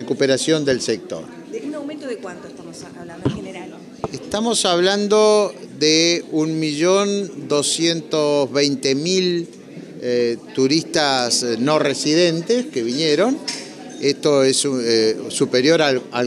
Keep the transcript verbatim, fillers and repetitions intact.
recuperación del sector. ¿De un aumento de cuánto estamos hablando en general? Estamos hablando de un millón doscientos veinte mil eh, turistas no residentes que vinieron. Esto es eh, superior al, al